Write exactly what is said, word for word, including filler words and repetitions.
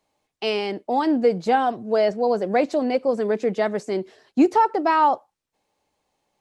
And on The Jump with, what was it, Rachel Nichols and Richard Jefferson, you talked about